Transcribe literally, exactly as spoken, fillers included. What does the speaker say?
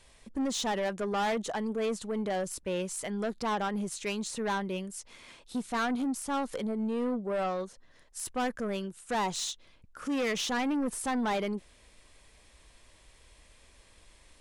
opened the shutter of the large unglazed window space and looked out on his strange surroundings. He found himself in a new world, sparkling, fresh, clear, shining with sunlight and